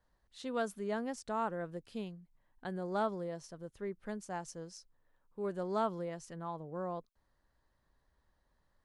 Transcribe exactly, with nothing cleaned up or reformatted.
She was the youngest daughter of the king, and the loveliest of the three princesses, who were the loveliest in all the world.